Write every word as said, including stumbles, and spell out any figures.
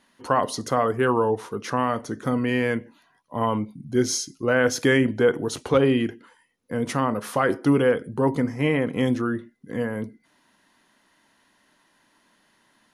props to Tyler Herro for trying to come in um, this last game that was played and trying to fight through that broken hand injury and